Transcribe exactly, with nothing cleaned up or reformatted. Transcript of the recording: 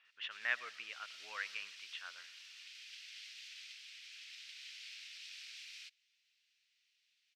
We shall never be at war against each other.